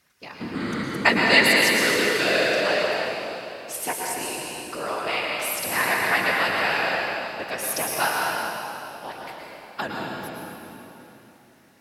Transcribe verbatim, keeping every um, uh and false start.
Yeah. And this is really good, like, sexy girl angst, and kind of like a, like a step up, like, un-